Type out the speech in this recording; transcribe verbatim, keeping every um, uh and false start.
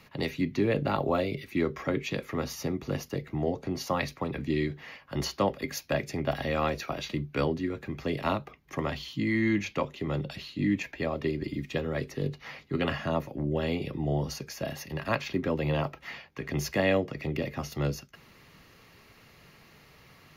And if you do it that way, if you approach it from a simplistic, more concise point of view and stop expecting the A I to actually build you a complete app from a huge document, a huge P R D that you've generated, you're going to have way more success in actually building an app that can scale, that can get customers.